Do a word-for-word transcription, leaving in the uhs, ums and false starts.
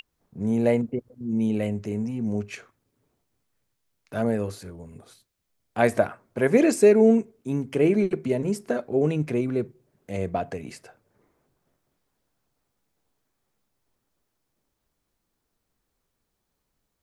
Ni la entendí, ni la entendí mucho. Dame dos segundos. Ahí está. ¿Prefieres ser un increíble pianista o un increíble eh, baterista?